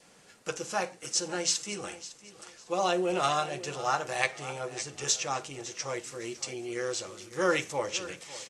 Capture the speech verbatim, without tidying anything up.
But the fact, it's a nice feeling. Well, I went on, I did a lot of acting. I was a disc jockey in Detroit for eighteen years. I was very fortunate.